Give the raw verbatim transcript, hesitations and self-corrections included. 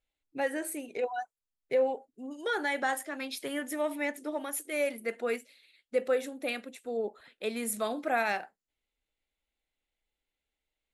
Mas assim, eu eu mano, aí basicamente tem o desenvolvimento do romance deles, depois depois de um tempo, tipo, eles vão pra